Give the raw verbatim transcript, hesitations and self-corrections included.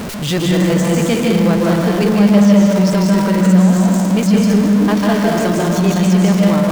Je vous laisse quelques mots afin de trouver une passion, plus de connaissances, mais surtout afin que vous en partiez ma super voix.